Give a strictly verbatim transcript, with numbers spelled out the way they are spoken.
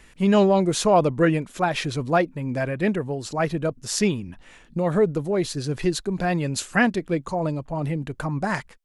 He no longer saw the brilliant flashes of lightning that at intervals lighted up the scene, nor heard the voices of his companions frantically calling upon him to come back.